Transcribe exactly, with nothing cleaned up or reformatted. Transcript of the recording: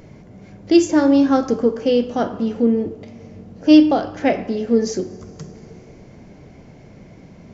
please tell me how to cook Claypot Bee Hoon Claypot Crab Bee Hoon Soup